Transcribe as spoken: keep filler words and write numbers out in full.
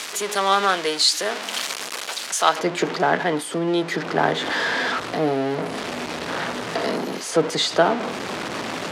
Tamamen değişti. Sahte kürkler, hani suni kürkler e, e, satışta.